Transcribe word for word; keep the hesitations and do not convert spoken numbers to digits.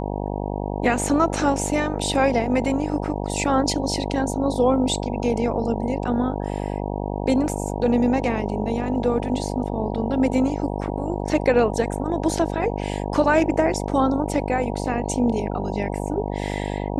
Ya sana tavsiyem şöyle, medeni hukuk şu an çalışırken sana zormuş gibi geliyor olabilir ama benim s- dönemime geldiğinde yani dördüncü sınıf olduğunda medeni hukuku tekrar alacaksın ama bu sefer kolay bir ders puanımı tekrar yükselteyim diye alacaksın.